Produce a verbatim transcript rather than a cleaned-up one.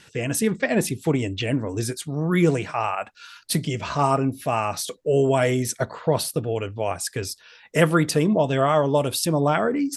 fantasy and fantasy footy in general is it's really hard to give hard and fast, always across the board advice, because every team, while there are a lot of similarities,